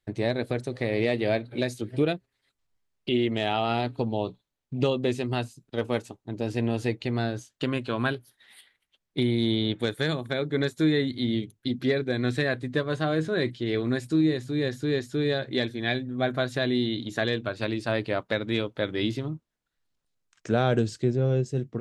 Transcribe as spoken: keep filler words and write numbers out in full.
cantidad de refuerzo que debía llevar la estructura y me daba como dos veces más refuerzo. Entonces no sé qué más, qué me quedó mal. Y pues feo, feo que uno estudie y, y, y pierde. No sé, ¿a ti te ha pasado eso de que uno estudia, estudia, estudia, estudia y al final va al parcial y, y sale del parcial y sabe que va perdido, perdidísimo? Claro, es que eso es el